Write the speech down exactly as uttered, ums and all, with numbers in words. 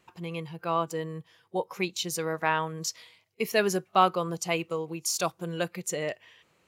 happening in her garden, what creatures are around. If there was a bug on the table, we'd stop and look at it.